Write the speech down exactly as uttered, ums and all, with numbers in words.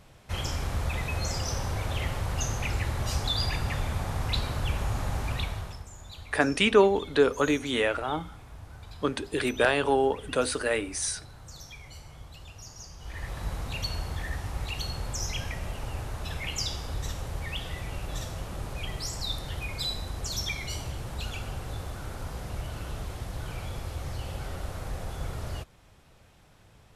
Cândido de Oliveira und Ribeiro dos Reis.